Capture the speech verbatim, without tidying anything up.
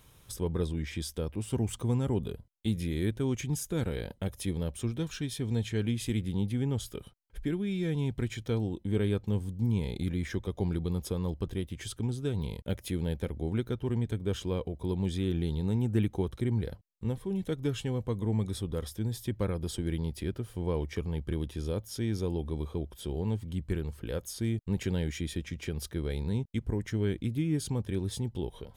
образующий статус русского народа. Идея эта очень старая, активно обсуждавшаяся в начале и середине девяностых. Впервые я о ней прочитал, вероятно, в «Дне» или еще каком-либо национал-патриотическом издании, активная торговля которыми тогда шла около музея Ленина недалеко от Кремля. На фоне тогдашнего погрома государственности, парада суверенитетов, ваучерной приватизации, залоговых аукционов, гиперинфляции, начинающейся Чеченской войны и прочего, идея смотрелась неплохо.